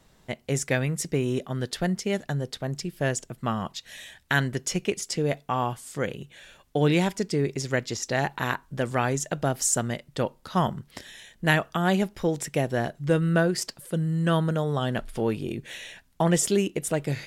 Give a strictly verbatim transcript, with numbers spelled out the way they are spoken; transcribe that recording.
is going to be on the twentieth and the twenty-first of March, and the tickets to it are free. All you have to do is register at the rise above summit dot com. Now, I have pulled together the most phenomenal lineup for you. Honestly, it's like a